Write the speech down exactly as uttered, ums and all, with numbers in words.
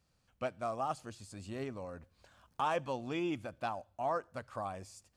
But the last verse, he says, yea, Lord, I believe that thou art the Christ,